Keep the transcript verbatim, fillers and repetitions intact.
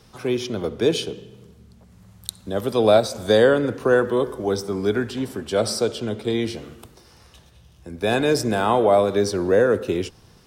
Creation of a bishop. Nevertheless, there in the prayer book was the liturgy for just such an occasion. And then as now, while it is a rare occasion,